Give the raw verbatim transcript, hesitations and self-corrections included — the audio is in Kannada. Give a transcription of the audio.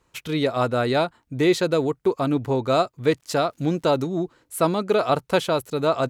ರಾಷ್ಟ್ರೀಯ ಆದಾಯ, ದೇಶದ ಒಟ್ಟು ಅನುಭೋಗ, ವೆಚ್ಚ ಮುಂತಾದುವು ಸಮಗ್ರ ಅರ್ಥಶಾಸ್ತ್ರದ